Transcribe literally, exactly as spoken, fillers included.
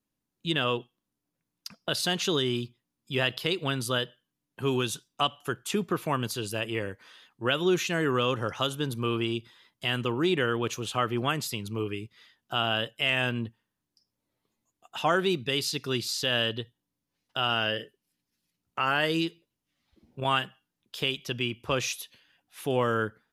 you know, essentially you had Kate Winslet, who was up for two performances that year, Revolutionary Road, her husband's movie, and The Reader, which was Harvey Weinstein's movie. Uh, and Harvey basically said, uh, I want Kate to be pushed for